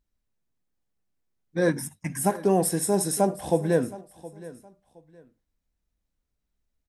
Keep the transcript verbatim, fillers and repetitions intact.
Ex- Exactement, c'est ça, c'est ça le problème.